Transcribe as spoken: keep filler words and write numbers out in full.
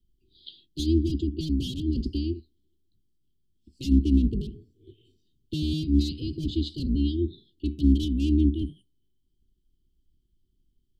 Time हो चुका है बारह बज के पैंती मिनट का। तो मैं ये कोशिश करती हाँ कि पंद्रह भी मिनट